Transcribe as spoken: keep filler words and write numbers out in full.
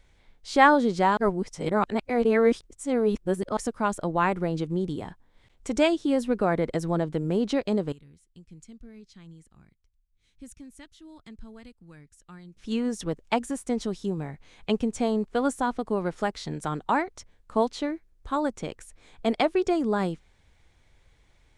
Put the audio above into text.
series across a wide range of media. Today, he is regarded as one of the major innovators in contemporary Chinese art. His conceptual and poetic works are infused with existential humor and contain philosophical reflections on art, culture, politics, and everyday life.